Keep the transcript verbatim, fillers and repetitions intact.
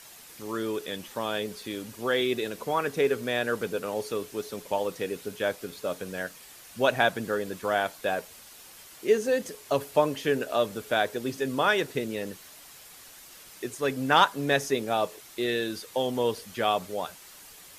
through and trying to grade in a quantitative manner, but then also with some qualitative, subjective stuff in there, what happened during the draft that isn't a function of the fact, at least in my opinion, it's like not messing up is almost job one.